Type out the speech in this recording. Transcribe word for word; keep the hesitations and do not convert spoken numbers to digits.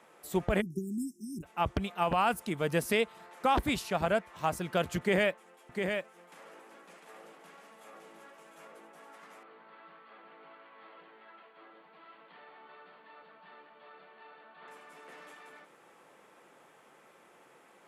Superhit गाने अपनी आवाज की वजह से काफी शहरत हासिल कर चुके हैं के है।